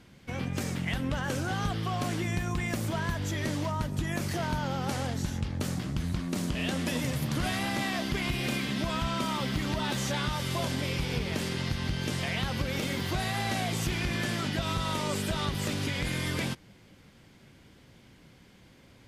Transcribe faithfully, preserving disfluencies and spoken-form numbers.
And my love for you is what you want to crush. And this great big wall you are shout for me. Every place you go, stop security.